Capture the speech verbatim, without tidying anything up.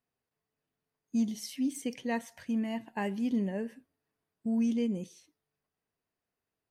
Il suit ses classes primaires à Villeneuve, où il est né.